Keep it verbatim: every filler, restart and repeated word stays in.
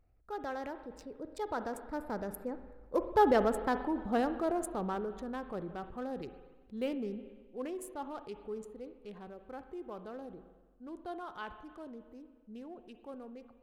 ଏକ ଦଳର କିଛି ଉଚ୍ଚପଦସ୍ଥ ସଦସ୍ୟ ଉକ୍ତ ବ୍ୟବସ୍ଥାକୁ ଭୟଙ୍କର ସମାଲୋଚନା କରିବା ଫଳରେ ଲେନିନ୍ ଉଣେଇଶଶହ ଏକୋଇଶରେ ଏହାର ପ୍ରତି ବଦଳରେ ନୂତନ ଆର୍ଥିକ ନୀତି ନ୍ୟୁ ଇକୋନୋମିକ୍